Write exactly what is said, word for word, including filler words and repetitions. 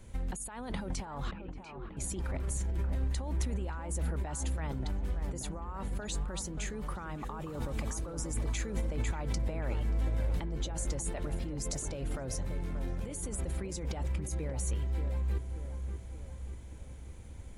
A silent hotel hiding secrets. Told through the eyes of her best friend, this raw, first-person true crime audiobook exposes the truth they tried to bury and the justice that refused to stay frozen. This is the Freezer Death Conspiracy.